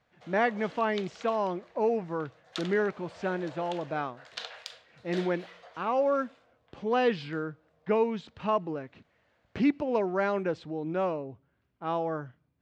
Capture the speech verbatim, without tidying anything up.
magnifying song over the miracle Son is all about. And when our pleasure goes public, people around us will know our